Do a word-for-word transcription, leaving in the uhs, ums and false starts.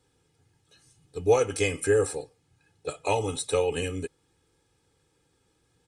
The boy became fearful; the omens told him that